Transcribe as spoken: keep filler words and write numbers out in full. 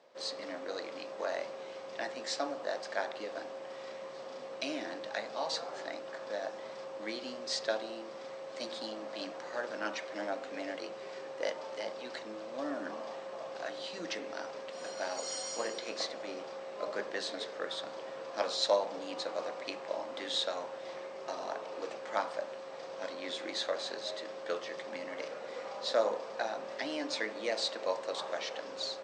in a really unique way. And I think some of that's God-given. And I also think that reading, studying, thinking, being part of an entrepreneurial community, that, that you can learn a huge amount about what it takes to be a good business person, how to solve needs of other people and do so uh, with a profit, how to use resources to build your community. So um, I answer yes to both those questions.